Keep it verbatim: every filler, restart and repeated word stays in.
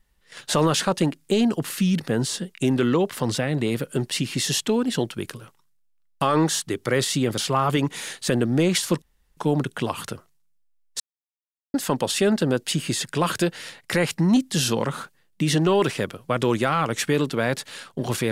zal naar schatting één op vier mensen in de loop van zijn leven een psychische stoornis ontwikkelen. Angst, depressie en verslaving zijn de meest voorkomende klachten. zestig procent van patiënten met psychische klachten krijgt niet de zorg die ze nodig hebben, waardoor jaarlijks wereldwijd ongeveer